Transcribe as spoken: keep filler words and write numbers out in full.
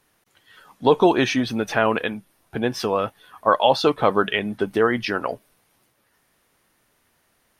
Local issues in the town and peninsula are also covered in "The Derry Journal".